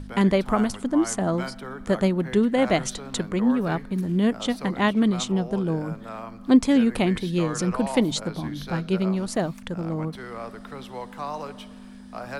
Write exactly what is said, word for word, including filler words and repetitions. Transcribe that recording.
and they promised for thethemselves that they would do their best to bring you up in the nurture and admonition of the Lord until you came to years and could finish the bond by giving yourself to the Lord. I went to uh, the Criswell College. I had